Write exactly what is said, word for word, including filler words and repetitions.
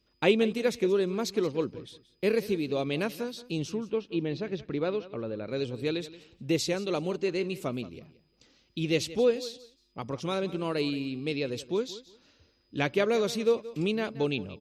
Hay mentiras que duelen más que los golpes. He recibido amenazas, insultos y mensajes privados, habla de las redes sociales, deseando la muerte de mi familia. Y después, aproximadamente una hora y media después, la que ha hablado ha sido Mina Bonino.